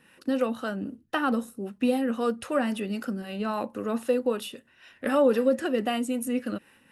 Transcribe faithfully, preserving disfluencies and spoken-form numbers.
那种很大的湖边，然后突然决定可能要，比如说飞过去，然后我就会特别担心自己可能